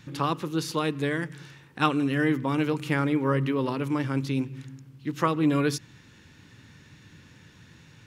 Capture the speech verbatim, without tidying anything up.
Top of the slide there, out in an area of Bonneville County where I do a lot of my hunting, you probably noticed